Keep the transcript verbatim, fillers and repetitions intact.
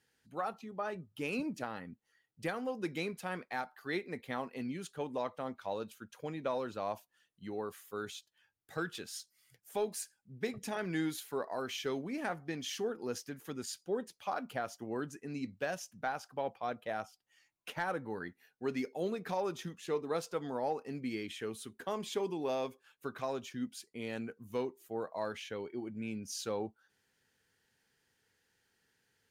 Brought to you by Game Time. Download the Game Time app, create an account, and use code LOCKEDONCollege for twenty dollars off your first purchase. Folks, big time news for our show. We have been shortlisted for the Sports Podcast Awards in the Best Basketball Podcast category. We're the only college hoop show. The rest of them are all N B A shows. So come show the love for college hoops and vote for our show. It would mean so